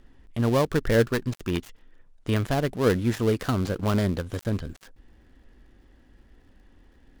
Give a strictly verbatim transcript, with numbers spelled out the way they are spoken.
In a well-prepared written speech, the emphatic word usually comes at one end of the sentence.